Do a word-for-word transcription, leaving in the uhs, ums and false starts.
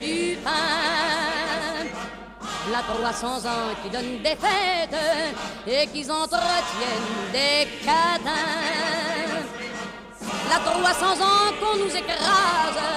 Du pain, la croissance qui donne des fêtes et qui entretiennent des cadins. La trois cents ans qu'on nous écrase.